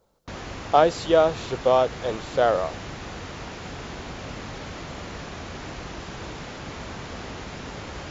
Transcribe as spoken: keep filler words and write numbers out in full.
Aisyah, Jebat, and Farah.